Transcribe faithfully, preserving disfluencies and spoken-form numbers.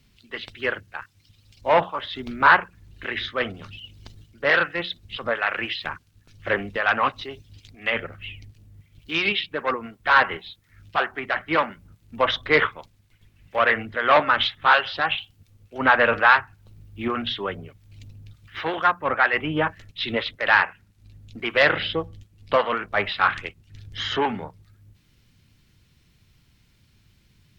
despierta, ojos sin mar, risueños, verdes sobre la risa, frente a la noche, negros. Iris de voluntades, palpitación, bosquejo, por entre lomas falsas, una verdad y un sueño. Fuga por galería sin esperar, diverso todo el paisaje, sumo,